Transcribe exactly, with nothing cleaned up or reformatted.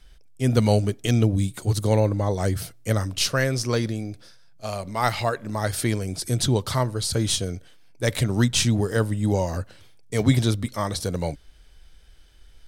in the moment, in the week, what's going on in my life, and I'm translating uh, my heart and my feelings into a conversation that can reach you wherever you are, and we can just be honest in the moment.